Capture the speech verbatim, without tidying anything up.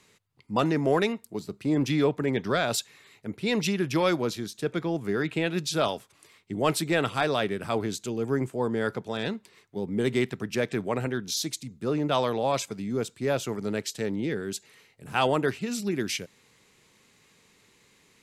Monday morning was the P M G opening address, and P M G DeJoy was his typical, very candid self. He once again highlighted how his Delivering for America plan will mitigate the projected one hundred sixty billion dollars loss for the U S P S over the next ten years, and how under his leadership,